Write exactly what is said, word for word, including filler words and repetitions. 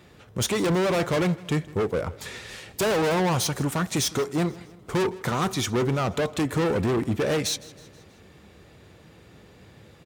Måske jeg møder dig i Kolding, det håber jeg. Derudover så kan du faktisk gå ind på gratiswebinar punktum d k, og det er jo I B A's